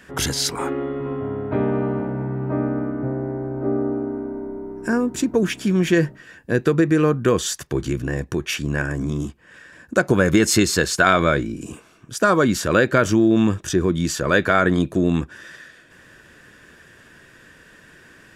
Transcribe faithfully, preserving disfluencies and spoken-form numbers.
křesla. A připouštím, že to by bylo dost podivné počínání. Takové věci se stávají. Stávají se lékařům, přihodí se lékárníkům.